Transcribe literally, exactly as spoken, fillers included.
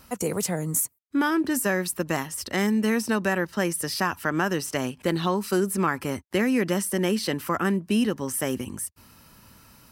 A day returns. Mom deserves the best, and there's no better place to shop for Mother's Day than Whole Foods Market. They're your destination for unbeatable savings.